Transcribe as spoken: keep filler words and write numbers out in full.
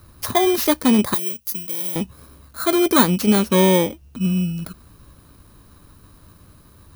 처음 시작하는 다이어트인데 하루도 안 지나서 음